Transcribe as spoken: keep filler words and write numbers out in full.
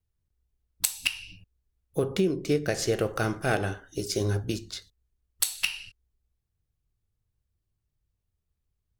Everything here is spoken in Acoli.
Otim tye ka cito Kampala i ceng abic.